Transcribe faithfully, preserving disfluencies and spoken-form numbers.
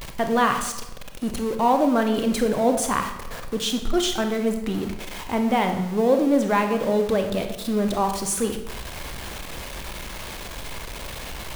At last, he threw all the money into an old sack, which he pushed under his bead, and then, rolled in his ragged old blanket, he went off to sleep.